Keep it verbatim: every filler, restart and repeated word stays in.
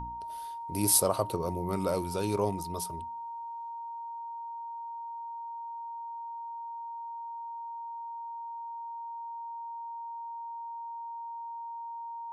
دي الصراحة بتبقى مملة أوي، زي رامز مثلا.